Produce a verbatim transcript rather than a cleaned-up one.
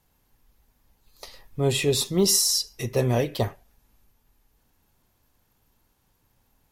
Monsieur Smith est américain.